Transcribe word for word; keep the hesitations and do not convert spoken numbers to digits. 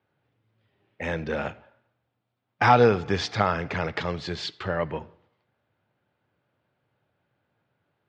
And uh, out of this time kind of comes this parable